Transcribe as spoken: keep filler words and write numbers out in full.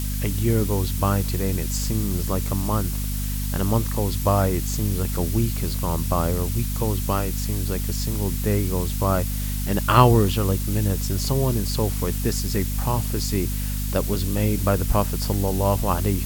A year goes by today and it seems like a month, and a month goes by, it seems like a week has gone by, or a week goes by, it seems like a single day goes by, and hours are like minutes, and so on and so forth. This is a prophecy that was made by the Prophet sallallahu alaihi